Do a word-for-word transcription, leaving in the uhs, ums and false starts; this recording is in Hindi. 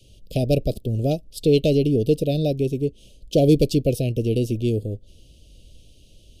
खैबर पख्तूनवा स्टेट है जिहड़ी, उहदे च रहन लग गए सीगे। चौबी पच्ची परसेंट जिहड़े सीगे ओह